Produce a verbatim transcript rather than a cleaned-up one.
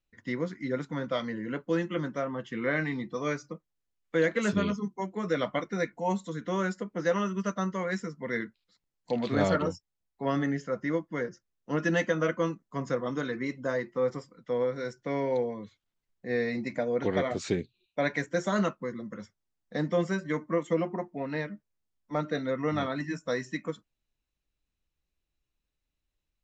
directivos, y yo les comentaba, mire, yo le puedo implementar Machine Learning y todo esto, pero ya que les sí. hablas un poco de la parte de costos y todo esto, pues ya no les gusta tanto a veces, porque como tú claro. dices, como administrativo, pues uno tiene que andar con, conservando el EBITDA y todos estos, todos estos eh, indicadores Correcto, para, sí. para que esté sana pues la empresa. Entonces yo pro, suelo proponer mantenerlo en análisis estadísticos